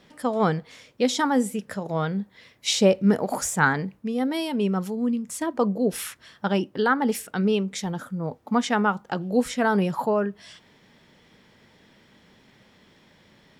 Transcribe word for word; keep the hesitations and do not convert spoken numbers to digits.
זיכרון, יש שם זיכרון שמאוחסן מימי ימים, אבל הוא נמצא בגוף. הרי למה לפעמים כשאנחנו, כמו שאמרת, הגוף שלנו יכול